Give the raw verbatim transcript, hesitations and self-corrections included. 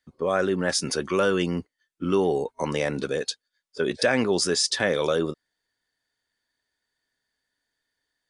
bioluminescence, a glowing lure on the end of it. So it dangles this tail over.